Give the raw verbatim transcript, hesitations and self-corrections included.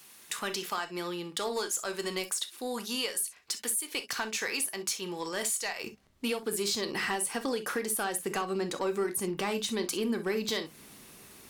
twenty-five million dollars over the next four years to Pacific countries and Timor-Leste. The opposition has heavily criticised the government over its engagement in the region.